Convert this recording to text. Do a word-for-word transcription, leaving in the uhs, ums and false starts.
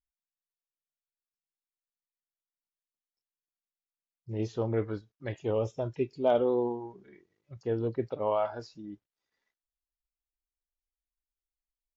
Listo, hombre, pues me quedó bastante claro eh, en qué es lo que trabajas y